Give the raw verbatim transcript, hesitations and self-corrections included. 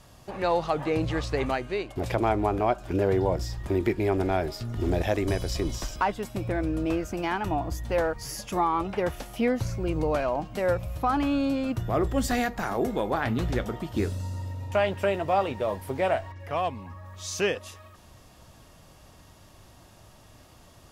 Know how dangerous they might be. I come home one night and there he was, and he bit me on the nose. And I've had him ever since. I just think they're amazing animals. They're strong, they're fiercely loyal, they're funny. Walaupun saya tahu bahwa anjing tidak berpikir. Try and train a Bali dog, forget it. Come, sit.